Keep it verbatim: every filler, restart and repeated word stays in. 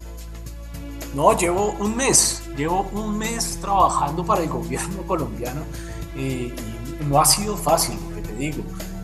No, llevo un mes, llevo un mes trabajando para el gobierno colombiano eh, y no ha sido fácil, lo que te digo.